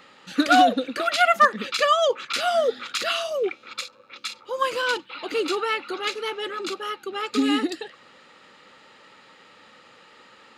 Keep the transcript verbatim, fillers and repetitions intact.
Go! Go, Jennifer! Go! Go! Go! Oh my god! Okay, go back. Go back to that bedroom. Go back. Go back. Go back.